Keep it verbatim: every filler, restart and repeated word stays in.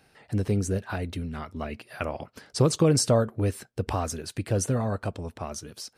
and the things that I do not like at all. So let's go ahead and start with the positives, because there are a couple of positives.